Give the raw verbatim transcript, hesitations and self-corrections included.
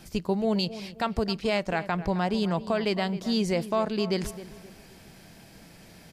Questi comuni, Campo di Pietra, Campomarino, Colle d'Anchise, Forli del